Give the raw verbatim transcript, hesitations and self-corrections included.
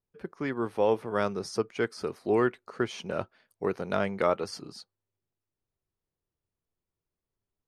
typically revolve around the subjects of Lord Krishna or the nine goddesses.